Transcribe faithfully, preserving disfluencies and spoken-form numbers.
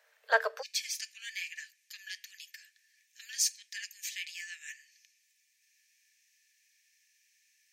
La caputxa és de color negre, com la túnica, amb l'escut de la confraria davant.